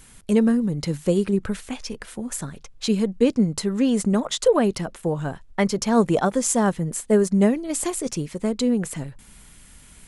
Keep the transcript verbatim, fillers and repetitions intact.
In a moment of vaguely prophetic foresight, she had bidden Therese not to wait up for her, and to tell the other servants there was no necessity for their doing so.